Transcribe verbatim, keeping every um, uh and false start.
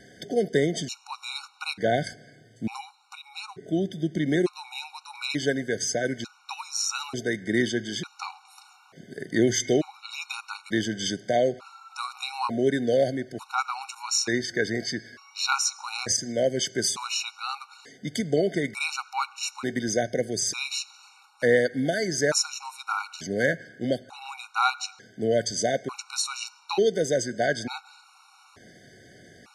Estou contente de poder pregar no primeiro culto do primeiro domingo do mês de aniversário de dois anos da Igreja Digital. Eu estou líder da Igreja Digital, então eu tenho um amor enorme por cada um de vocês, que a gente já se conhece, novas pessoas chegando, e que bom que a Igreja pode disponibilizar para vocês é, mais essas novidades, não é? Uma comunidade no WhatsApp, onde pessoas de todas as idades, né,